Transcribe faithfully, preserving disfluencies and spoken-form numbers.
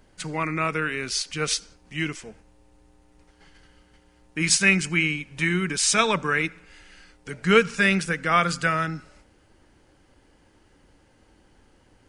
to one another is just beautiful. These things we do to celebrate the good things that God has done